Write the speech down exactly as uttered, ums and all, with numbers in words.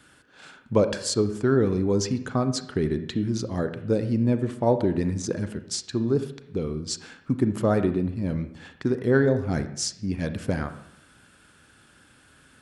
But so thoroughly was he consecrated to his art that he never faltered in his efforts to lift those who confided in him to the aerial heights he had found.